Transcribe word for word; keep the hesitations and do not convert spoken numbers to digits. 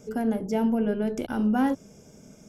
kana jambo lolote ambalo